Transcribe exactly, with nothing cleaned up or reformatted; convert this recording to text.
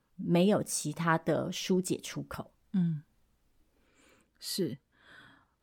没有其他的疏解出口。嗯，是。